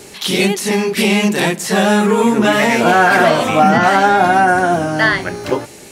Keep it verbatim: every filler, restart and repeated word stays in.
คิดถึงเพียงแต่เธอรู้ไหม